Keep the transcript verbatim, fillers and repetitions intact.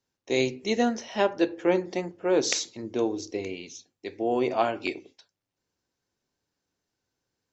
They didn't have the printing press in those days, the boy argued.